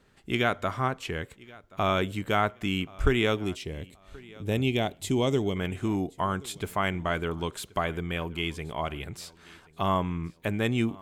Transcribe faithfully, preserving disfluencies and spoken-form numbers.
You got the hot chick, uh, you got the pretty ugly chick, then you got two other women who aren't defined by their looks by the male-gazing audience, um, and then you